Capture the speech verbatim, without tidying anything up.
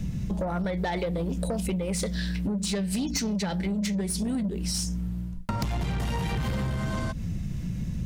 com a medalha da Inconfidência no dia vinte e um de abril de dois mil e dois.